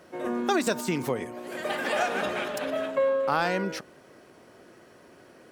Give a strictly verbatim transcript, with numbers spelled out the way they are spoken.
Let me set the scene for you. I'm... Tr-